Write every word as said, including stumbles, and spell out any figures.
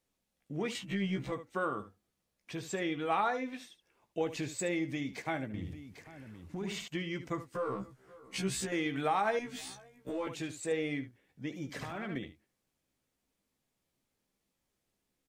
Which do you prefer? To save lives or to save the economy? Which do you prefer? To save lives or to save the economy?